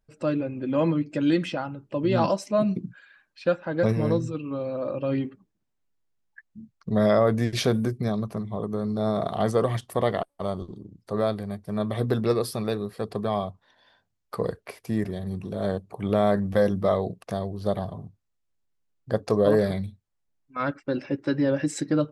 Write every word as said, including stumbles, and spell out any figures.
في تايلاند اللي هو ما بيتكلمش عن الطبيعة مم. أصلا، شاف حاجات أيوة. مناظر آه، رهيبة. ما دي شدتني عامة الحوار ده، إن أنا عايز أروح أتفرج على الطبيعة اللي هناك. أنا بحب البلاد أصلا اللي بيبقى فيها طبيعة كو- كتير، يعني اللي كلها جبال بقى وبتاع وزرع وحاجات طبيعية صح، يعني. معاك في الحتة دي. بحس كده